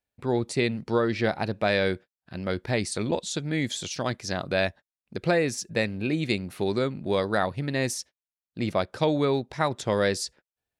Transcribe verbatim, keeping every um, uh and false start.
brought in Broja, Adebayo and Maupay. So lots of moves for strikers out there. The players then leaving for them were Raul Jimenez, Levi Colwill, Pau Torres,